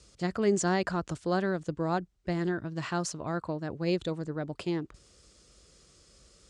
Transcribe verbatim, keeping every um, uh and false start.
Jacqueline's eye caught the flutter of the broad banner of the House of Arkell that waved over the rebel camp.